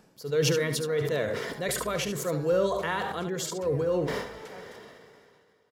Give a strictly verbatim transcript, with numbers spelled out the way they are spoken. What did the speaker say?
So there's your answer right there. Next question from Will at underscore Will.